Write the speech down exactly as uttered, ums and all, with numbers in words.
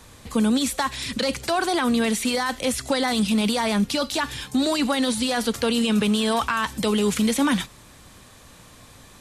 Economista, rector de la Universidad Escuela de Ingeniería de Antioquia. Muy buenos días, doctor, y bienvenido a W Fin de Semana.